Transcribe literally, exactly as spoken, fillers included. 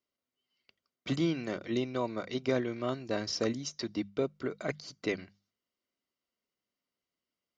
Pline les nomme également dans sa liste des peuples aquitains.